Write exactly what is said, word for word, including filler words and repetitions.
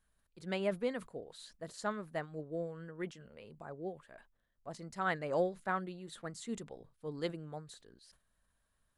It may have been, of course, that some of them were worn originally by water, but in time they all found a use when suitable for living monsters.